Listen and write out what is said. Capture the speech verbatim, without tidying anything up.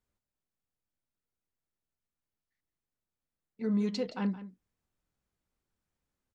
You're muted. I'm